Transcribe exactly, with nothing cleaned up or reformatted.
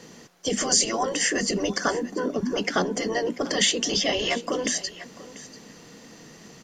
Diffusion für die Migranten und Migrantinnen unterschiedlicher Herkunft.